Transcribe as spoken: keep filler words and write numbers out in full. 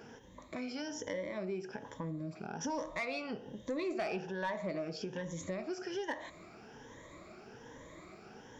but it's just at the end of the day it's quite pointless lah. So I mean to me it's like if life had an achievement system, because questions like